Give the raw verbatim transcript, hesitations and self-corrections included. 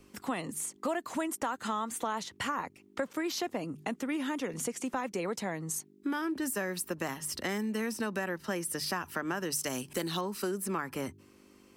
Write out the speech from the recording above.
Quince. Go to quince.com slash pack for free shipping and three sixty-five day returns. Mom deserves the best, and there's no better place to shop for Mother's Day than Whole Foods Market.